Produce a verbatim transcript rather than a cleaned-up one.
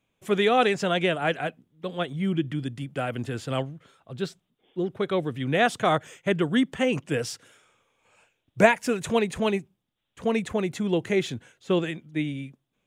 For the audience, and again, I, I don't want you to do the deep dive into this, and I'll, I'll just a little quick overview. NASCAR had to repaint this back to the twenty twenty, twenty twenty-two location. So the, the